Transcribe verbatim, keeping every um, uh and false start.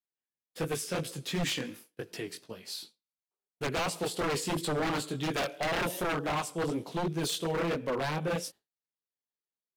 to the substitution that takes place. The gospel story seems to want us to do that. All four gospels include this story of Barabbas.